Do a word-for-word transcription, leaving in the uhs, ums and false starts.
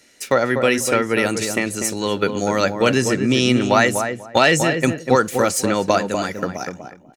for everybody, so everybody understands this a little bit more. Like, what does it mean? Why is why is it important for us to know about the microbiome?